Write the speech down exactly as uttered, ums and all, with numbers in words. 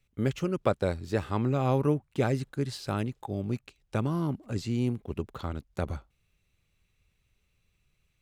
مےٚ چھنہٕ پتاہ ز حملہ آورو کیٛاز کٔرۍ سانہ قومٕکۍ تمام عظیم کتب خانہٕ تباہ۔